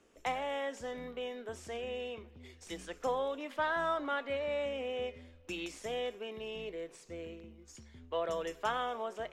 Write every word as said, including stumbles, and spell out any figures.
Hasn't been the same since the cold you found my day. We said we needed space, but all we found was the